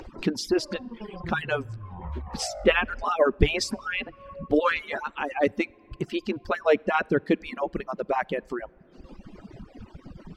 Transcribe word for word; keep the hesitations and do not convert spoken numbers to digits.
consistent kind of standard or baseline, boy, yeah, I, I think if he can play like that, there could be an opening on the back end for him.